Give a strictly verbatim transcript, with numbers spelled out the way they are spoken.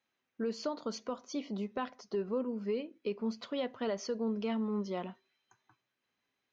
Le centre sportif du parc de Woluwe est construit après la Seconde Guerre mondiale.